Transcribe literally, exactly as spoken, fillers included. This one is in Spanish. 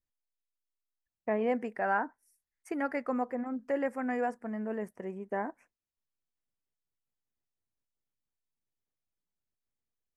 caída en picada, sino que como que en un teléfono ibas poniéndole estrellitas.